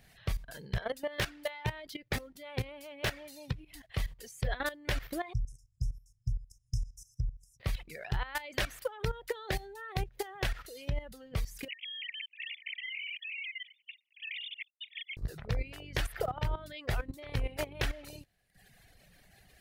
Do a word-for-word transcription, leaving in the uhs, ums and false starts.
Another magical day, the sun reflects, your eyes they sparkle like the clear blue sky. The breeze is calling our name.